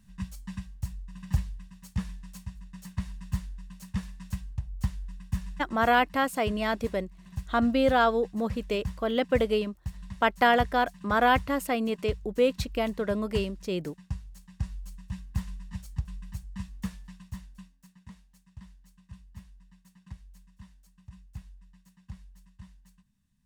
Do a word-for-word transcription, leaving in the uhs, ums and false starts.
മറാഠാ സൈന്യാധിപൻ ഹംബീറാവു മൊഹിതെ കൊല്ലപ്പെടുകയും പട്ടാളക്കാർ മറാഠാ സൈന്യത്തെ ഉപേക്ഷിക്കാൻ തുടങ്ങുകയും ചെയ്തു.